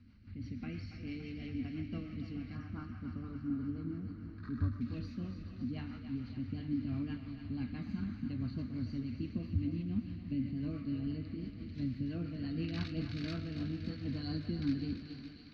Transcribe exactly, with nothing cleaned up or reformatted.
Que sepáis que el Ayuntamiento es la casa de todos los madrileños y, por supuesto, ya y especialmente ahora, la casa de vosotros, el equipo femenino vencedor del Atleti, vencedor de la Liga, vencedor del Atleti de Madrid.